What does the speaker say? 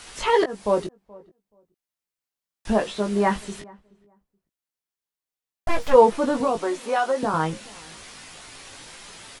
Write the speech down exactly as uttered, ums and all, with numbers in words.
telebody perched on the ass's door for the robbers the other night.